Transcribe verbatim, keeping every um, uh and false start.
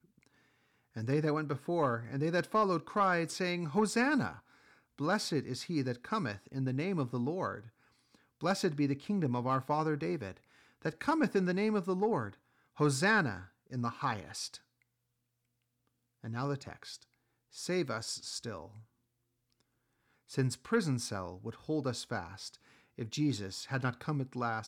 And they that went before, and they that followed, cried, saying, Hosanna! Blessed is he that cometh in the name of the Lord. Blessed be the kingdom of our father David, that cometh in the name of the Lord. Hosanna in the highest. And now the text. Save us still. Since prison cell would hold us fast, if Jesus had not come at last,